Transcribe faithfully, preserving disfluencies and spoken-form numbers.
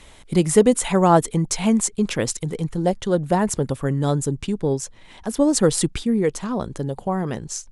It exhibits Herod's intense interest in the intellectual advancement of her nuns and pupils, as well as her superior talent and acquirements.